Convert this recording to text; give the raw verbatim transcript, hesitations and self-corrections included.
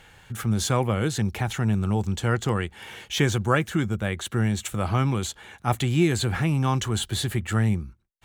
from the Salvos in Katherine in the Northern Territory shares a breakthrough that they experienced for the homeless after years of hanging on to a specific dream.